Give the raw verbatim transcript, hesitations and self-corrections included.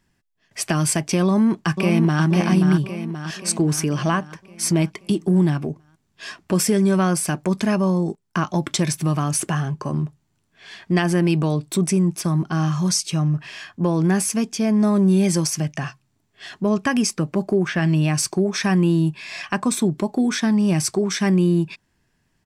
Stal sa telom, aké máme aj my. Skúsil hlad, smäd i únavu. Posilňoval sa potravou a občerstvoval spánkom. Na zemi bol cudzincom a hosťom, bol na svete, no nie zo sveta. Bol takisto pokúšaný a skúšaný, ako sú pokúšaní a skúšaní